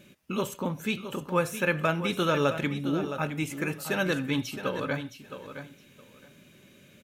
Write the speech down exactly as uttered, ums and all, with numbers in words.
Lo sconfitto può essere bandito dalla tribù a discrezione del vincitore.